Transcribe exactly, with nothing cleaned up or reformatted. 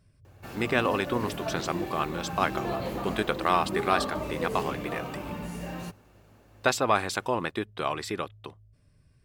Miguel oli tunnustuksensa mukaan myös paikalla, kun tytöt raasti raiskattiin ja pahoinpideltiin. Tässä vaiheessa kolme tyttöä oli sidottu.